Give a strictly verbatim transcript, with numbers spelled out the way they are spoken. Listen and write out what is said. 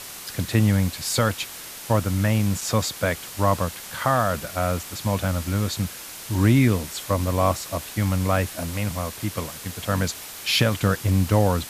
It's continuing to search for the main suspect, Robert Card, as the small town of Lewiston reels from the loss of human life. And meanwhile, people, I think the term is, shelter indoors